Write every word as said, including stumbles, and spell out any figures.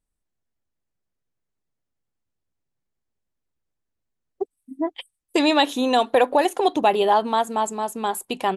Sí, me imagino, pero ¿cuál es como tu variedad más, más, más, más picante?